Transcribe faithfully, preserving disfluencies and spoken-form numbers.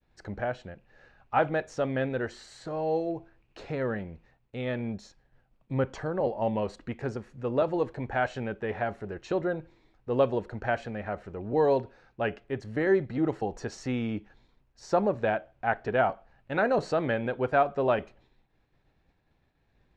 It's compassionate. I've met some men that are so caring and maternal almost because of the level of compassion that they have for their children, the level of compassion they have for the world. Like, it's very beautiful to see some of that acted out. And I know some men that without the like